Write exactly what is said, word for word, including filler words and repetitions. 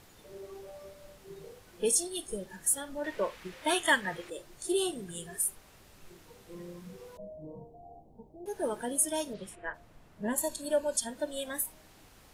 レジン液をたくさん盛ると立体感が出て綺麗に見えます。ここだとわかりづらいのですが、紫色もちゃんと見えます。